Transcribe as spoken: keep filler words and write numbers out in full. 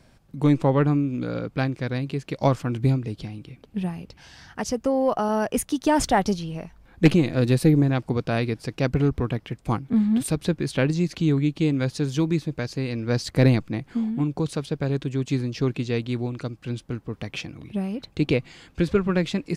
Going forward हम plan कर रहे हैं कि इसके और फंड्स भी हम लेके आएंगे। Right right. अच्छा, तो uh, इसकी क्या स्ट्रैटेजी है? देखिए, जैसे कि मैंने आपको बताया कि it's a capital protected fund, तो सबसे स्ट्रेटजी इसकी होगी कि इन्वेस्टर्स जो भी इसमें पैसे इन्वेस्ट करें अपने, उनको सबसे पहले तो जो चीज़ इंश्योर की जाएगी वो उनका प्रिंसिपल प्रोटेक्शन होगी। राइट, ठीक है। Principal protection